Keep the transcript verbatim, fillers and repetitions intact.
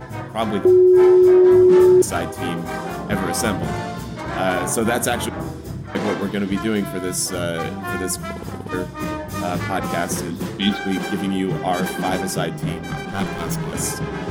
probably the side team ever assembled. Uh, so that's actually what we're going to be doing for this uh, for this uh, podcast, is basically giving you our five-a-side team podcast list.